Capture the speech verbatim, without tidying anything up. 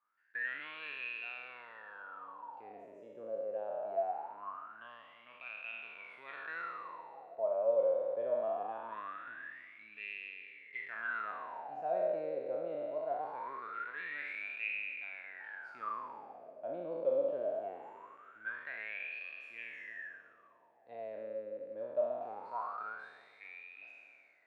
Pero no desde el lado que necesito una terapia, no, no, no para tanto por suerte. Por ahora, espero mantenerme de esta manera. Y sabes que también otra cosa que uso, que por ahí no es una técnica de relajación, a mí me gusta mucho la ciencia. Me gusta leer sobre ciencia. Eh, me gustan mucho los astros.